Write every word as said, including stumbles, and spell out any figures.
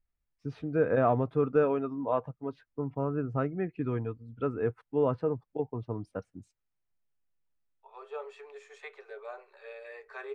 Siz şimdi e, amatörde oynadım, A takıma çıktım falan dediniz. Hangi mevkide oynuyordunuz? Biraz e, futbol açalım, futbol konuşalım isterseniz. Hocam şimdi şu şekilde ben e, kariyer